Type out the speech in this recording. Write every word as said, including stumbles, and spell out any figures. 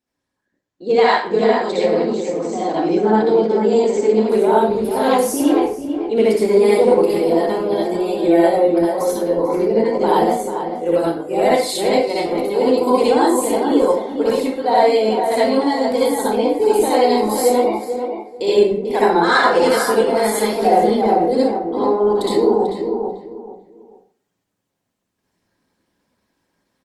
Y era, yo la escuché buenísimo, o sea, también me mató el día que ese tiempo llevaba a mi hija al cine y me lo entretenía yo porque de verdad no la tenía que llevar a ver una cosa, pero horriblemente malas. Pero cuando fui a ver Shrek, era el único que más se ha ido. Por ejemplo, la de salió una de Intensamente, que sale la emoción, esta mamá, que era súper buena, esa que la linda, no, no, no, no,